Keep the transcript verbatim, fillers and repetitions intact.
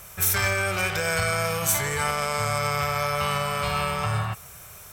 Philadelphia.